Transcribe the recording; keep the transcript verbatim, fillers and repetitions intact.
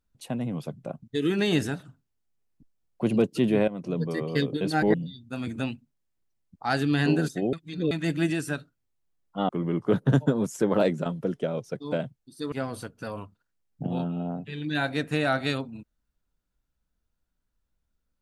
अच्छा नहीं हो सकता। जरूरी नहीं है सर। कुछ बच्चे जो है मतलब बच्चे खेल कूद में आगे स्पोर्ट। हैं, एकदम एकदम। आज तो महेंद्र सिंह वो धोनी को ही देख लीजिए सर। हाँ बिल्कुल बिल्कुल उससे बड़ा एग्जाम्पल क्या हो तो सकता है। उससे क्या हो सकता है। और वो हाँ। खेल में आगे थे, आगे